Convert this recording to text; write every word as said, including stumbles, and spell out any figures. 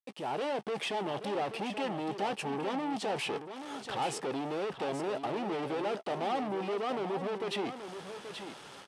ક્યારે અપેક્ષા નહોતી રાખી કે નેતા છોડવાનું વિચારશે, ખાસ કરીને તેમણે અહીં મેળવેલા તમામ મૂલ્યવાન અનુભવો પછી.